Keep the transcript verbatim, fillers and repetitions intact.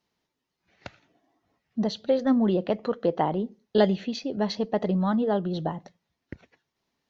Després de morir aquest propietari, l'edifici va ser patrimoni del bisbat.